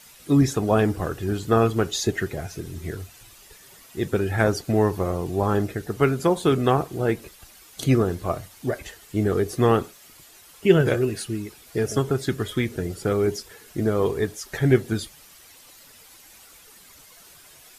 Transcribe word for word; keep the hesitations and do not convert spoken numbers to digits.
at least the lime part. There's not as much citric acid in here, it, but it has more of a lime character. But it's also not like key lime pie, right? You know, it's not. Key lime's really sweet. Yeah, it's yeah. not that super sweet thing. So it's you know, it's kind of this